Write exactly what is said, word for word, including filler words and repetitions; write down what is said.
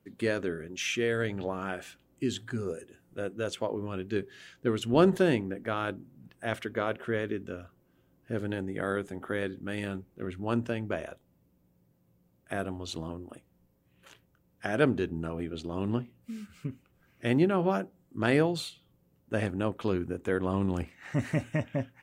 together and sharing life is good. That, that's what we want to do. There was one thing that God, after God created the heaven and the earth and created man, there was one thing bad. Adam was lonely. Adam didn't know he was lonely. And you know what? Males, they have no clue that they're lonely.